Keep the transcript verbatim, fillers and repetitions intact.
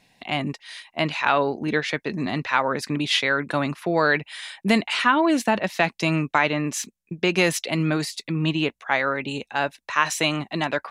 and and how leadership and, and power is going to be shared going forward, then how is that affecting Biden's biggest and most immediate priority of passing another